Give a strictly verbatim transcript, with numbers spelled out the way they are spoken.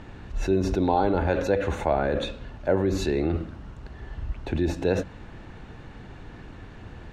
Since the miner had sacrificed everything to this destiny,